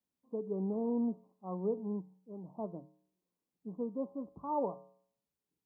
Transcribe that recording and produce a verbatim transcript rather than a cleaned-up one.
that your names are written in heaven. You see, this is power.